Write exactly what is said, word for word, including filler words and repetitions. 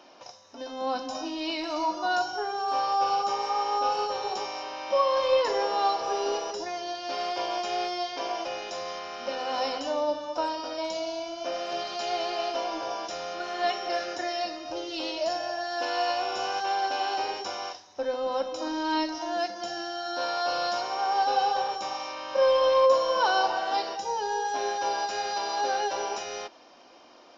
nương thiêu mơ pro quay rong riêng rê đời lục ba lê mướn đâm rừng thì ơiโปรดมาเถิดเนื้อเพราะว่ามันเคย